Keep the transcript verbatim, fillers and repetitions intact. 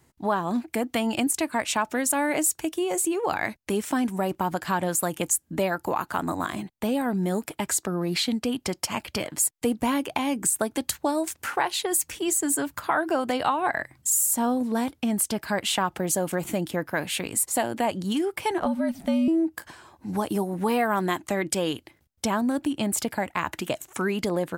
Well, good thing Instacart shoppers are as picky as you are. They find ripe avocados like it's their guac on the line. They are milk expiration date detectives. They bag eggs like the twelve precious pieces of cargo they are. So let Instacart shoppers overthink your groceries so that you can overthink what you'll wear on that third date. Download the Instacart app to get free delivery